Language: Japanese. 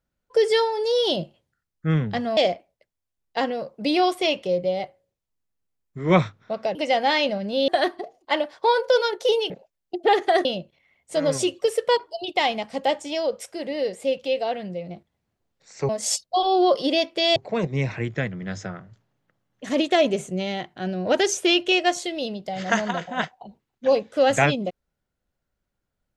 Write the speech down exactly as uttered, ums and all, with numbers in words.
屋上に、うん。あの、であの、美容整形で、うわ。わかるじゃないのに、あの、本当の筋肉に、そのシうん。ックスパックみたいな形を作る整形があるんだよね。そ脂肪を入れて、こへ目張りたいの、皆さん。貼りたいですね。あの、私、整形が趣味みたいなもんだから、すごい詳しだいんだ。